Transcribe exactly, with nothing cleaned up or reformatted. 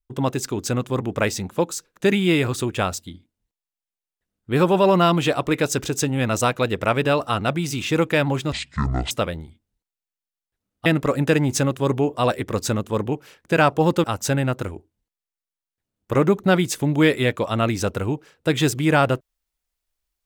automatickou cenotvorbu Pricing Fox, který je jeho součástí. Vyhovovalo nám, že aplikace přeceňuje na základě pravidel a nabízí široké možnosti nastavení. Jen pro interní cenotvorbu, ale i pro cenotvorbu, která pohotoví a ceny na trhu. Produkt navíc funguje i jako analýza trhu, takže sbírá data